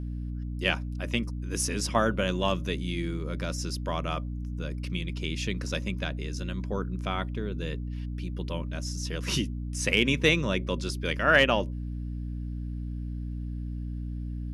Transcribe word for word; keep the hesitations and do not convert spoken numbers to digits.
Yeah, I think this is hard, but I love that you, Augustus, brought up the communication, because I think that is an important factor, that people don't necessarily say anything. Like, they'll just be like, all right, I'll